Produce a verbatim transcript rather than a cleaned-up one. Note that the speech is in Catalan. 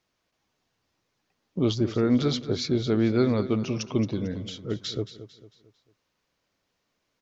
Les diferents espècies habiten a tots els continents, excep.